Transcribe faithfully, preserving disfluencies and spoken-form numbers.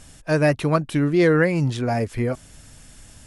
uh, that you want to rearrange life here.